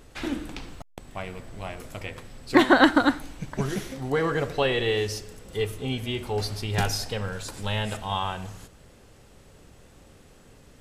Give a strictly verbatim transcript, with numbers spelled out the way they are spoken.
Why? Why? Okay. So we're, the way we're going to play it is, if any vehicles, since he has skimmers, land on